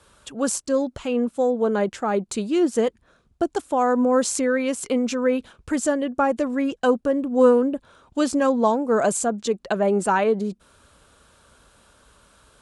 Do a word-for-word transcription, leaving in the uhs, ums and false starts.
It was still painful when I tried to use it, but the far more serious injury presented by the reopened wound was no longer a subject of anxiety.